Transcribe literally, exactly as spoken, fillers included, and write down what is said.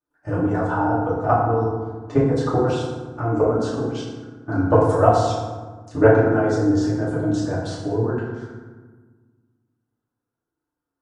uh, we have had, but that will take its course and run its course. Um, but for us, recognising the significant steps forward